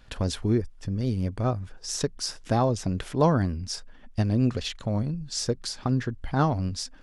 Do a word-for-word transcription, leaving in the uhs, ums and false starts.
'Twas worth to me above six thousand florins, in English coin six hundred pounds.